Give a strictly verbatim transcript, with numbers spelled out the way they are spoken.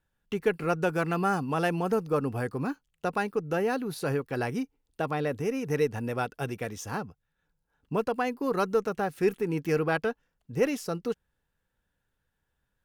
Ticket रद्द गर्नमा मलाई मद्दत गर्नुभएकोमा तपाईँको दयालु सहयोगका लागि तपाईँलाई धेरै धेरै धन्यवाद, अधिकारी साहब। म तपाईँको रद्द तथा फिर्ती नीतिहरूबाट धेरै सन्तुष्ट